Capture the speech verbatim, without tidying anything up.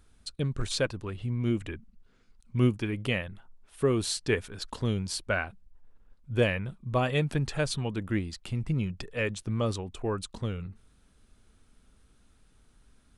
Imperceptibly he moved it, moved it again, froze stiff as Clune spat. Then, by infinitesimal degrees, continued to edge the muzzle towards Clune.